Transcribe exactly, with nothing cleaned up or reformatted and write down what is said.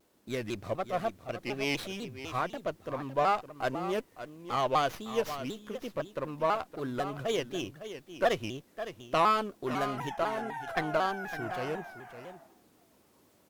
यदि भवतः प्रतिवेशी भाटपत्रं वा अन्यत् आवासीय स्वीकृतिपत्रं वा उल्लङ्घयति तर्हि तान् उल्लङ्घितान् खण्डान् सूचयन्तु।